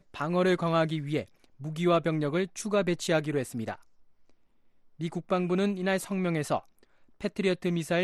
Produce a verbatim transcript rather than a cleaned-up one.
방어를 강화하기 위해 무기와 병력을 추가 배치하기로 했습니다. 미 국방부는 이날 성명에서 패트리어트 미사일